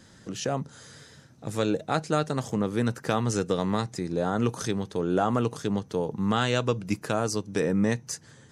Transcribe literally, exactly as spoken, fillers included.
לשם, אבל לאט לאט אנחנו נבין עד כמה זה דרמטי, לאן לוקחים אותו, למה לוקחים אותו, מה היה בבדיקה הזאת באמת